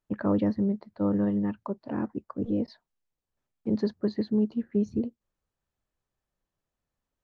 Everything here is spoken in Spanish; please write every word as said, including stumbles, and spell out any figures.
Al cabo ya se mete todo lo del narcotráfico y eso. Entonces, pues es muy difícil.